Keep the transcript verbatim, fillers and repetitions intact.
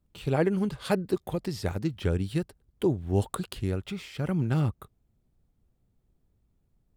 کھلاڑین ہنٛد حد کھوتہٕ زیادٕ جارحیت تہٕ ووکھٕ کھیل چھ شرمناک۔